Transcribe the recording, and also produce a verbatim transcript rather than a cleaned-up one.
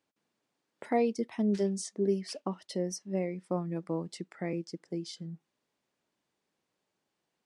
Prey dependence leaves otters very vulnerable to prey depletion.